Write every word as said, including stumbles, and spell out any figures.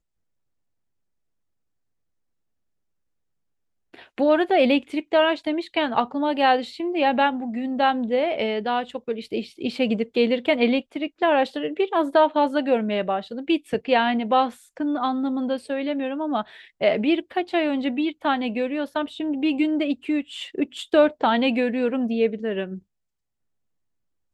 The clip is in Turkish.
Bu arada elektrikli araç demişken aklıma geldi şimdi, ya ben bu gündemde e, daha çok böyle işte iş- işe gidip gelirken elektrikli araçları biraz daha fazla görmeye başladım. Bir tık, yani baskın anlamında söylemiyorum ama e, birkaç ay önce bir tane görüyorsam şimdi bir günde iki üç üç dört tane görüyorum diyebilirim.